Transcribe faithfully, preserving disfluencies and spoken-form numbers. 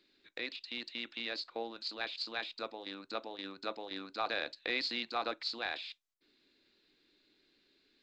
https colon slash slash www.ed ac.uk slash